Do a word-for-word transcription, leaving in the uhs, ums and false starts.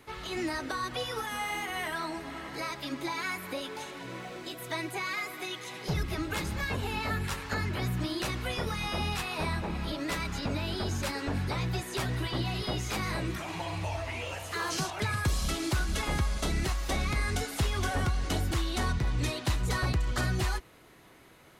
In the Barbie world, life in plastic, it's fantastic. You can brush my hair, undress me everywhere. Imagination, life is your creation. Come on, Barbie, let's go. I'm a blonde single girl in a fantasy world. Dress me up, make it tight, I'm your